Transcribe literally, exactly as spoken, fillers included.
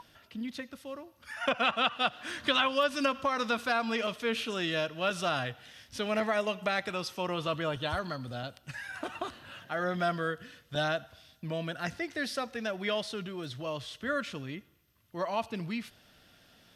Can you take the photo? Because I wasn't a part of the family officially yet, was I? So whenever I look back at those photos, I'll be like, yeah, I remember that. I remember that moment. I think there's something that we also do as well spiritually, where often we